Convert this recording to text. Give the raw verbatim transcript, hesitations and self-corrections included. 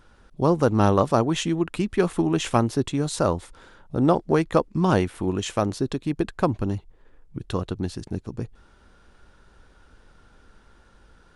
Well then, my love, I wish you would keep your foolish fancy to yourself, and not wake up my foolish fancy to keep it company, retorted Missus Nickleby.